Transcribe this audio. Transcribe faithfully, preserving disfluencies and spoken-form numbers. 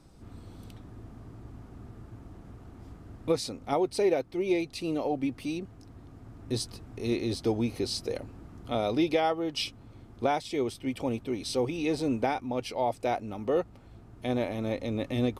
Listen, I would say that three eighteen O B P is is the weakest there. Uh, league average last year was three twenty-three, so he isn't that much off that number, and a, and a, and a, and a